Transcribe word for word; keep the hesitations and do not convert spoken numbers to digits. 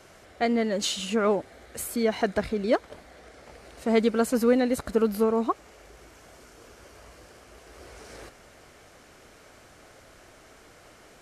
اننا نشجعوا السياحه الداخليه. فهذه بلاصه زوينه اللي تقدروا تزوروها.